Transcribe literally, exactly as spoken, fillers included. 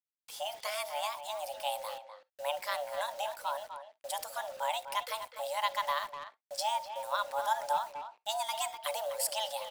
ᱛᱷᱤᱨ ᱛᱟᱦᱮᱱ ᱨᱮᱭᱟᱜ ᱤᱧ ᱨᱤᱠᱟᱹᱭᱮᱫᱟ, ᱢᱮᱱᱠᱷᱟन ᱱᱩᱱᱟᱹᱜ ᱫᱤᱱ ᱠᱷᱚᱱ ᱡᱚᱛᱚ ᱠᱷᱚᱱ ᱵᱟᱹᱲᱤᱡ ᱠᱟᱛᱷᱟᱧ ᱩᱭᱦᱟᱹᱨ ᱟᱠᱟᱫᱟ ᱡᱮ ᱱᱚᱣᱟ ᱵᱚᱫᱚᱞ ᱫᱚ ᱤᱧ ᱞᱟᱹᱜᱤᱫ ᱟᱹᱰᱤ ᱢᱩᱥᱠᱤᱞ ᱜᱮᱭᱟ।